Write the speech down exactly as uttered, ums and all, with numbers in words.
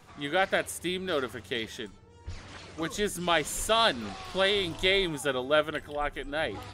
You got that Steam notification, which is my son playing games at eleven o'clock at night.